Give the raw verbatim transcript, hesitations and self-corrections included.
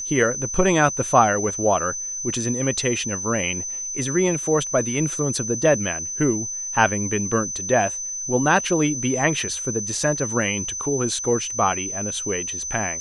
Here, the putting out the fire with water, which is an imitation of rain, is reinforced by the influence of the dead man who, having been burnt to death, will naturally be anxious for the descent of rain to cool his scorched body and assuage his pangs.